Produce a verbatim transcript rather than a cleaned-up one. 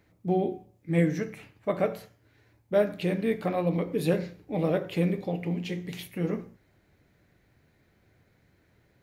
bu mevcut. Fakat ben kendi kanalıma özel olarak kendi koltuğumu çekmek istiyorum.